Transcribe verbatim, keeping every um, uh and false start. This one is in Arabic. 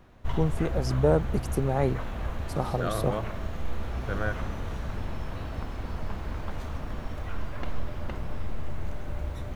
يكون في اسباب اجتماعية. صح ولا مش صح؟ اه تمام.